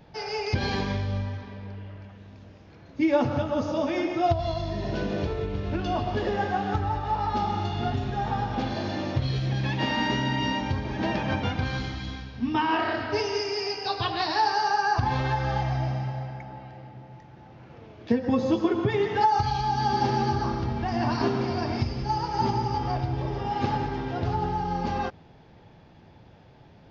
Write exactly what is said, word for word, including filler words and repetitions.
Y hasta los ojitos los tienen. Maldito panel que por su culpita deja que